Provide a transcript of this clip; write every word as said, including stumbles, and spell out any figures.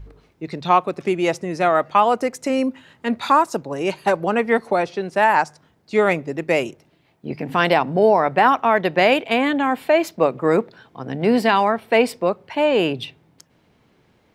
You can talk with the P B S NewsHour politics team and possibly have one of your questions asked during the debate. You can find out more about our debate and our Facebook group on the NewsHour Facebook page.